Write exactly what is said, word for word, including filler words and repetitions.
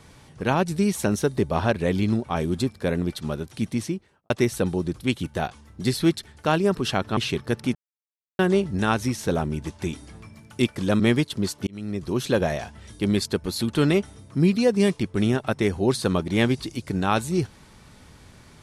ਰਾਜ ਦੀ ਸੰਸਦ ਦੇ ਬਾਹਰ ਰੈਲੀ ਨੂੰ ਆਯੋਜਿਤ ਕਰਨ ਵਿੱਚ ਮਦਦ ਕੀਤੀ ਸੀ ਅਤੇ ਸੰਬੋਧਿਤ ਵੀ ਕੀਤਾ, ਜਿਸ ਵਿੱਚ ਕਾਲੀਆਂ ਪੁਸ਼ਾਕਾਂ ਸ਼ਿਰਕਤ ਕੀਤੀ। ਉਹਨਾਂ ਨੇ ਨਾਜ਼ੀ ਸਲਾਮੀ ਦਿੱਤੀ। ਇੱਕ ਲੰਮੇ ਵਿੱਚ ਮਿਸ ਡੀਮਿੰਗ ਨੇ ਦੋਸ਼ ਲਗਾਇਆ ਕਿ ਮਿਸਟਰ ਪਸੂਟੋ ਨੇ ਮੀਡੀਆ ਦੀਆਂ ਟਿੱਪਣੀਆਂ ਅਤੇ ਹੋਰ ਸਮੱਗਰੀਆਂ ਵਿੱਚ ਇੱਕ ਨਾਜ਼ੀ